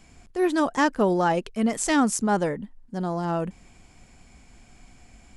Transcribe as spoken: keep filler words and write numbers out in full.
There's no echo like, and it sounds smothered. Then aloud,